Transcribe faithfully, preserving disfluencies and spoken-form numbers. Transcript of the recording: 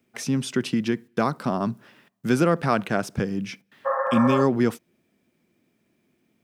axiom strategic dot com. Visit our podcast page, and there we'll